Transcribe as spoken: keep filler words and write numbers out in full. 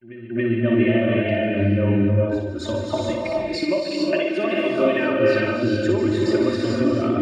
really, really know the area and know the sort of topics. And it was only going out as a tourist, so